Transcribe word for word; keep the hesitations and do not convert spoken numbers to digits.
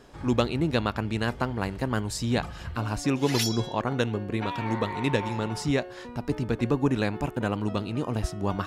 Lubang ini gak makan binatang, melainkan manusia. Alhasil gue membunuh orang dan memberi makan lubang ini daging manusia. Tapi tiba-tiba gue dilempar ke dalam lubang ini oleh sebuah makhluk